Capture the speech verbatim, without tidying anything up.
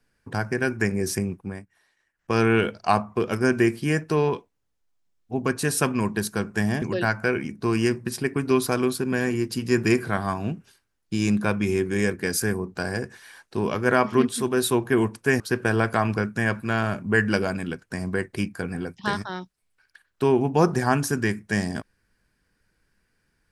उठा के रख देंगे सिंक में। पर आप अगर देखिए तो वो बच्चे सब नोटिस करते हैं बिल्कुल। उठाकर। तो ये पिछले कुछ दो सालों से मैं ये चीजें देख रहा हूँ कि इनका बिहेवियर कैसे होता है। तो अगर आप रोज सुबह सो के उठते हैं, सबसे पहला काम करते हैं अपना बेड लगाने लगते हैं, बेड ठीक करने लगते हाँ हैं। हाँ। तो वो बहुत ध्यान से देखते हैं।